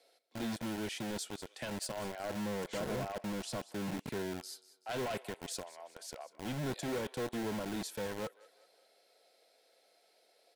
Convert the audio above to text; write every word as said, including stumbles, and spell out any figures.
leaves me wishing this was a ten-song album or a double sure. album or something, because I like every song on this album. Even the two I told you were my least favorite.